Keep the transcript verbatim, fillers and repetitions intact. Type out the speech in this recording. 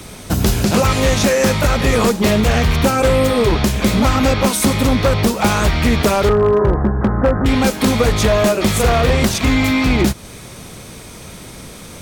Hlavně, že je tady hodně nektaru, máme basu, trumpetu a kytaru. Sedíme tu večer celičky.